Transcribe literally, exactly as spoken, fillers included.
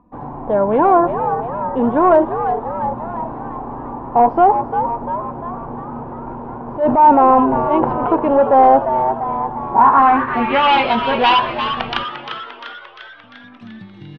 There we are. Enjoy. Also, say bye, Mom. Thanks for cooking with us. Bye. Enjoy and good luck.